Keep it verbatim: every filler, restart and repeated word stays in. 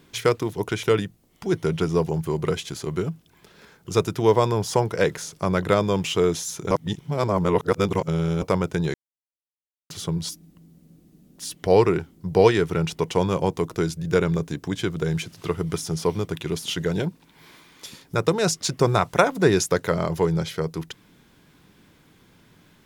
Światów określali płytę jazzową, wyobraźcie sobie, zatytułowaną Song X, a nagraną przez Ana Melokadendro Tameteniego. To są spory, boje wręcz toczone o to, kto jest liderem na tej płycie. Wydaje mi się to trochę bezsensowne, takie rozstrzyganie. Natomiast czy to naprawdę jest taka wojna światów?